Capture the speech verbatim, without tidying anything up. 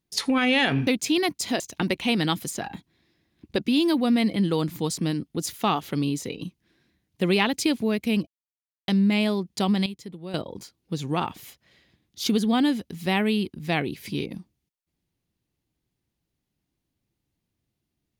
It's who I am. So Tina took and became an officer. But being a woman in law enforcement was far from easy. The reality of working in a male-dominated world was rough. She was one of very, very few.